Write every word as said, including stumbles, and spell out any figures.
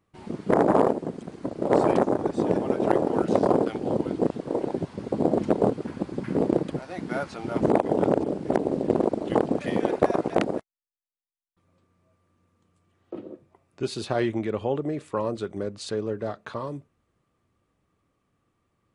That's enough for me to duplicate it. This is how you can get a hold of me, Franz at medsailor dot com.